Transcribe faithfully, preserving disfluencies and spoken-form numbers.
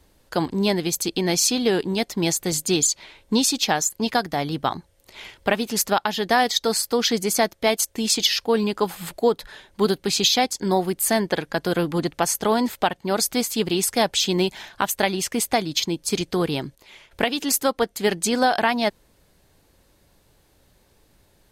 Ненависти и насилию нет места здесь, ни сейчас, ни когда-либо. Правительство ожидает, что сто шестьдесят пять тысяч школьников в год будут посещать новый центр, который будет построен в партнерстве с еврейской общиной австралийской столичной территории. Правительство подтвердило ранее